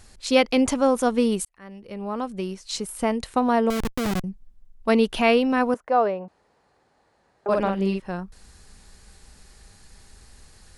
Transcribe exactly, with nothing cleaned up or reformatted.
She had intervals of ease, and in one of these she sent for my lord. When he came, I was going. I would not leave her.